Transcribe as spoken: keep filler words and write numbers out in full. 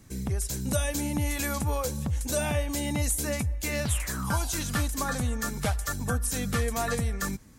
Дай мне любовь, дай мне секс. Хочешь быть Мальвинка, будь себе Мальвинка.